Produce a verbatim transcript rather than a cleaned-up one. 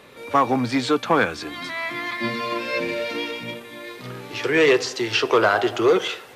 warum sie so teuer sind. Ich rühre jetzt die Schokolade durch.